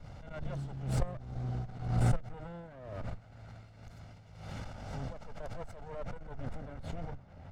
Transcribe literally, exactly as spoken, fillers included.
Rien à dire sur tout ça. Simplement, euh, je veux dire que parfois ça vaut la peine d'habiter dans le sud.